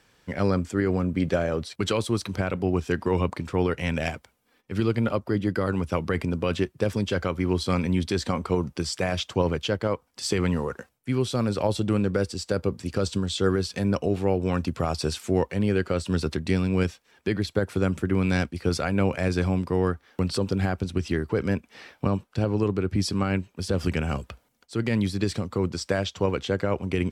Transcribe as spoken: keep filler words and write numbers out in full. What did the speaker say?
L M three oh one B diodes, which also is compatible with their Grow Hub controller and app. If you're looking to upgrade your garden without breaking the budget, definitely check out VivoSun and use discount code the stash twelve at checkout to save on your order. VivoSun is also doing their best to step up the customer service and the overall warranty process for any of their customers that they're dealing with. Big respect for them for doing that, because I know as a home grower, when something happens with your equipment, well, to have a little bit of peace of mind is definitely going to help. So again, use the discount code the stash twelve at checkout when getting